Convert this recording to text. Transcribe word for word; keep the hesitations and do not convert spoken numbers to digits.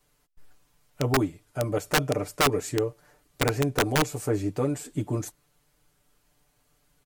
Avui, en estat de restauració, presenta molts afegitons i construccions.